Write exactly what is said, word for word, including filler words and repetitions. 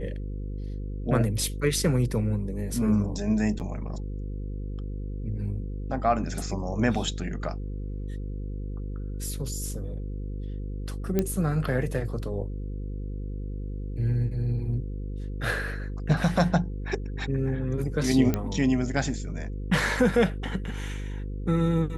まあね、失敗してもいいと思うんでね、それも。うん、全然いいと思います。うん、なんかあるんですか、その目星というか。そうっすね。特別なんかやりたいことを。うーん。うーん、難しいな。急に、急に難しいですよね。うーん。